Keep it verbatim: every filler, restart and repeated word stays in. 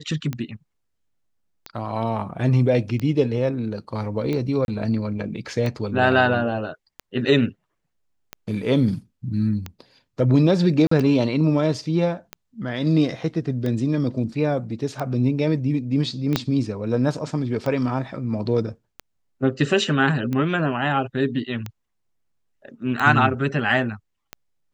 شركه بي ام. اه، انهي بقى الجديدة اللي هي الكهربائية دي، ولا انهي، ولا الاكسات، لا ولا لا لا ولا لا لا، الام. الام؟ مم. طب والناس بتجيبها ليه؟ يعني ايه المميز فيها؟ مع ان حتة البنزين لما يكون فيها بتسحب بنزين جامد، دي دي مش دي مش ميزة، ولا الناس اصلا مش بيبقى فارق معاها الح- الموضوع ده؟ ما بتفرقش معاها، المهم انا معايا عربيه بي ام من اعلى امم. عربيات العالم.